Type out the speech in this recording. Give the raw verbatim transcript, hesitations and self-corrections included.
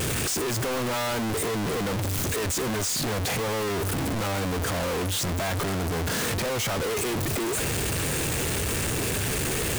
is going on in, in a, it's in this, you know, Taylor nine, we call it, which is the back room of the tailor shop. It, it, it,